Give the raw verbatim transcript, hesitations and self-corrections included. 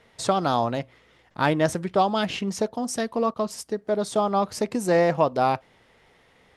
operacional, né? Aí nessa Virtual Machine você consegue colocar o sistema operacional que você quiser rodar